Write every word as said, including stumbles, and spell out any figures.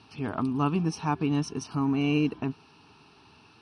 Here, I'm loving this happiness is homemade. And